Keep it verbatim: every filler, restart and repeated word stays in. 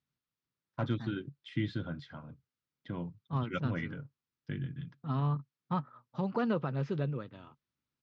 它就是趋势很强，就人为的，对对对对。啊啊，宏观的反而是人为的。